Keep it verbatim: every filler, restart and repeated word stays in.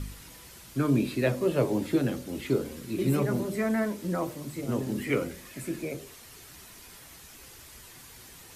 No, mi, si las cosas funcionan, funcionan. Y, y si, si no, no funcionan, no funcionan. No funcionan. Así que...